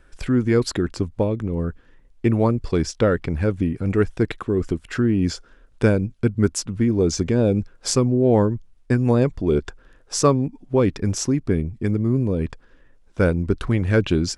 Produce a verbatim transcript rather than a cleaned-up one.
through the outskirts of Bognor, in one place dark and heavy under a thick growth of trees, then, amidst villas again, some warm and lamplit, some white and sleeping in the moonlight, then between hedges